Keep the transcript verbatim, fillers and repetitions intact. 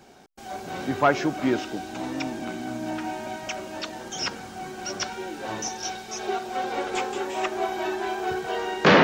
e faz chupisco.